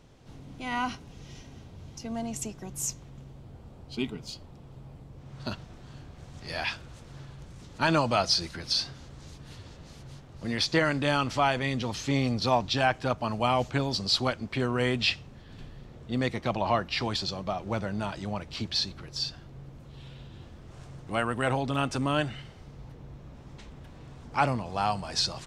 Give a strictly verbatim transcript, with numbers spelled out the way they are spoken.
Yeah. Too many secrets. Secrets? Huh. Yeah. I know about secrets. When you're staring down five angel fiends all jacked up on wow pills and sweating pure rage, you make a couple of hard choices about whether or not you want to keep secrets. Do I regret holding on to mine? I don't allow myself